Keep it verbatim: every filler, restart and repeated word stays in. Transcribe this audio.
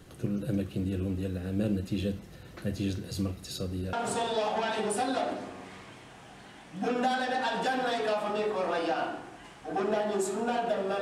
كل الاماكن ديالهم ديال العمل نتيجه نتيجه الازمه الاقتصاديه. صلى الله عليه وسلم بندال الجنه كافني والريان وبندال سنه